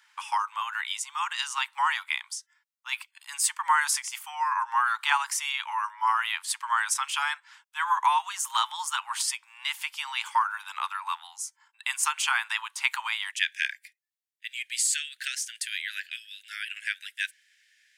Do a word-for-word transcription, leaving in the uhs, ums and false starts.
hard mode or easy mode is like Mario games. Like, in Super Mario sixty-four or Mario Galaxy or Mario Super Mario Sunshine, there were always levels that were significantly harder than other levels. In Sunshine, they would take away your jetpack, and you'd be so accustomed to it, you're like, oh, well, now I don't have, like, that